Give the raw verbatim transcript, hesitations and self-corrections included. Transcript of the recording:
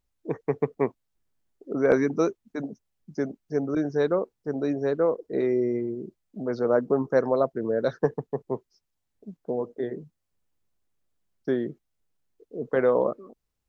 O sea, siendo, siendo, siendo- siendo sincero, siendo sincero, eh, me suena algo enfermo a la primera, como que sí, pero